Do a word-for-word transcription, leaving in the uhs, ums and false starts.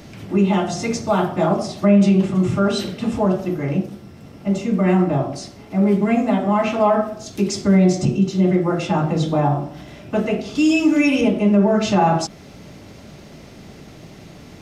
We have six black belts ranging from first to fourth degree and two brown belts. And we bring that martial arts experience to each and every workshop as well. But the key ingredient in the workshops